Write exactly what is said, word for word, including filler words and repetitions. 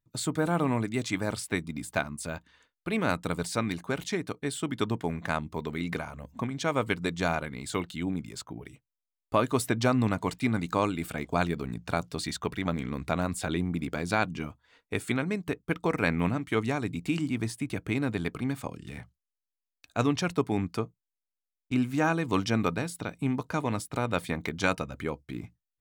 Superarono le dieci verste di distanza, prima attraversando il querceto e subito dopo un campo dove il grano cominciava a verdeggiare nei solchi umidi e scuri. Poi costeggiando una cortina di colli fra i quali ad ogni tratto si scoprivano in lontananza lembi di paesaggio e finalmente percorrendo un ampio viale di tigli vestiti appena delle prime foglie. Ad un certo punto, il viale, volgendo a destra, imboccava una strada fiancheggiata da pioppi